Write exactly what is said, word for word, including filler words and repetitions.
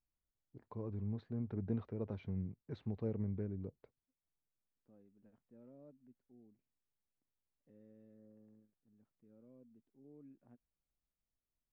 القائد المسلم، انت بتديني اختيارات عشان اسمه طاير من بالي دلوقتي. طيب الاختيارات بتقول آه الاختيارات بتقول هت...